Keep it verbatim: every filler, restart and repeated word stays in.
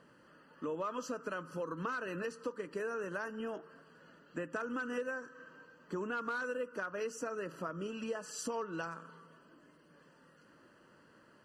lo vamos a transformar en esto que queda del año, de tal manera que una madre cabeza de familia sola